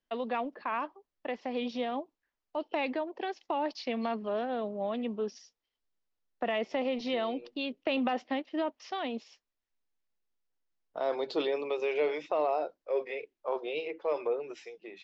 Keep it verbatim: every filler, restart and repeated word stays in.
alugar um carro para essa região ou pega um transporte, uma van, um ônibus para essa região Sim. que tem bastantes opções. Ah, é muito lindo, mas eu já ouvi falar alguém, alguém reclamando assim que